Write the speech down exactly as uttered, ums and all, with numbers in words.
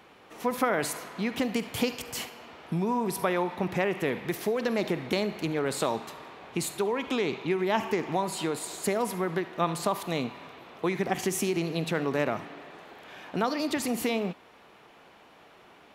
For first, you can detect moves by your competitor before they make a dent in your result. Historically, you reacted once your sales were um, softening, or you could actually see it in internal data. Another interesting thing